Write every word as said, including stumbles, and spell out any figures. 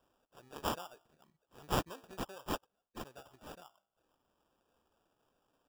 And that, I'm, I'm smoking this horse, so that's a start.